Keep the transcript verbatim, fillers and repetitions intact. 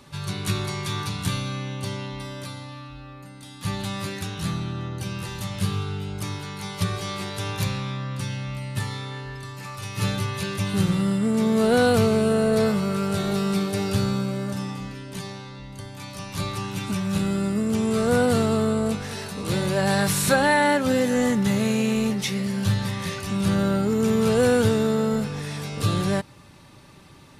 Fight with an angel. Oh, oh, oh.